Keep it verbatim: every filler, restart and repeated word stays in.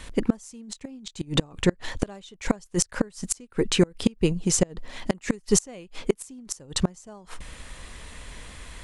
"It must seem strange to you, Doctor, that I should trust this cursed secret to your keeping," he said, "and truth to say, it seemed so to myself."